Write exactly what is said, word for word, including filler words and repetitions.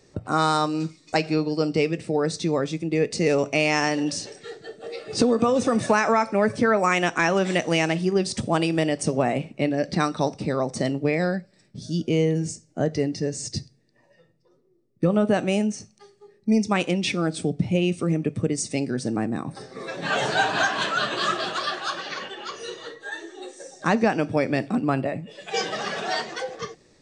Um, I Googled him, David Forrest, two R's, you can do it too. And so we're both from Flat Rock, North Carolina. I live in Atlanta. He lives twenty minutes away in a town called Carrollton, where he is a dentist. You'll know what that means? It means my insurance will pay for him to put his fingers in my mouth. I've got an appointment on Monday.